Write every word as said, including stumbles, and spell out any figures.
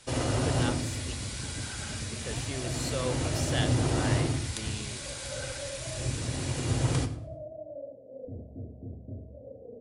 could not sleep because she was so upset by the